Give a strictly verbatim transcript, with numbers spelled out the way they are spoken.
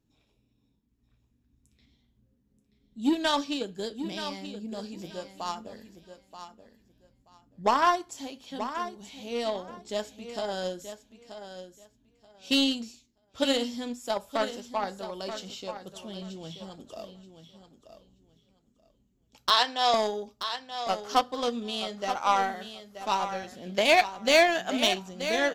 You know he a good you man. Know he a you know he's man. a good father. You know he's a good father. Why take him Why through hell hell just because just because he put it himself first as far as the relationship between you and him go? I know, I know a couple of men that are fathers, and they're they're amazing. They're